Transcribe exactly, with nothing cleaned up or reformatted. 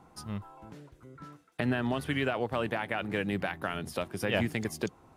Mm. And then once we do that, we'll probably back out and get a new background and stuff, because I yeah. do think it's